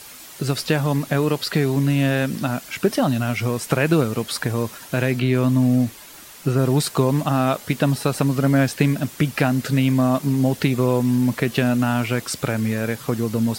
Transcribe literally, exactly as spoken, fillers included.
So vzťahom Európskej únie a špeciálne nášho stredoeurópskeho regiónu s Ruskom a pýtam sa samozrejme aj s tým pikantným motívom, keď náš ex-premiér chodil do Moskvy